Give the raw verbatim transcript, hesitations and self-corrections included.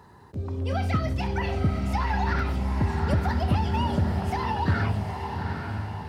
You wish I was different? So do I! You fucking hate me! So do I!